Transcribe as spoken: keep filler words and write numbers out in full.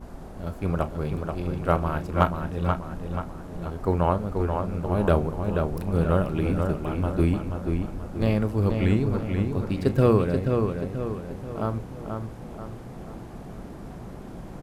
khi mà đọc về những cái drama trên mạng trên mạng trên mạng cái câu nói mà câu nói nói đầu nói đầu những người nói đạo lý nói đạo lý ma túy ma túy nghe nó vừa hợp lý hợp lý có tí chất thơ ở đấy thơ ở đấy.